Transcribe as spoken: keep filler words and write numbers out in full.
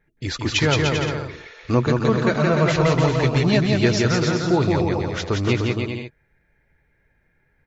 И скучала. Но как только она вошла в мой кабинет, я сразу понял, что некий...